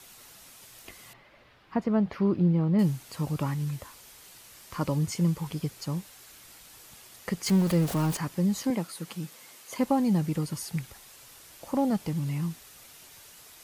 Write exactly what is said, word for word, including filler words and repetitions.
하지만 두 인연은 적어도 아닙니다. 다 넘치는 복이겠죠. 그 친구들과 잡은 술 약속이 세 번이나 미뤄졌습니다. 코로나 때문에요.